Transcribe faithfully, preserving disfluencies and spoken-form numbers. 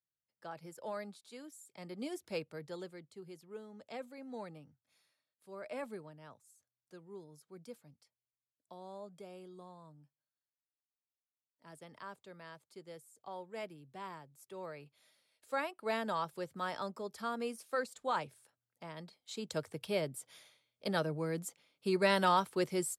got his orange juice and a newspaper delivered to his room every morning. For everyone else, the rules were different, all day long. As an aftermath to this already bad story, Frank ran off with my Uncle Tommy's first wife, and she took the kids. In other words, he ran off with his